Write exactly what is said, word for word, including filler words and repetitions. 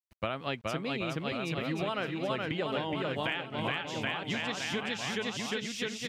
But I'm like, but to I'm me, like, to me, like, if you want to, you want to be alone, be like that, that, that, you just, you just, you just, you just, you just,